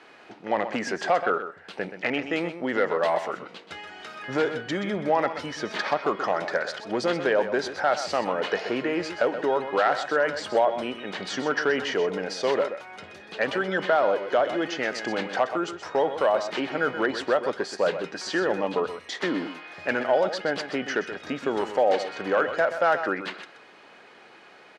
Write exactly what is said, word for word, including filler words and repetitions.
want a piece of Tucker than anything we've ever offered. The Do You Want a Piece of Tucker contest was unveiled this past summer at the Heydays Outdoor Grass Drag Swap Meet and Consumer Trade Show in Minnesota. Entering your ballot got you a chance to win Tucker's Procross eight hundred race replica sled with the serial number two and an all-expense paid trip to Thief River Falls to the Arctic Cat factory